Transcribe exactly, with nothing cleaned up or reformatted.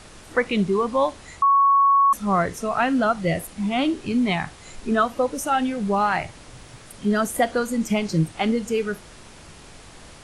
freaking doable. It's hard. So I love this. Hang in there. You know, focus on your why. You know, set those intentions. End of day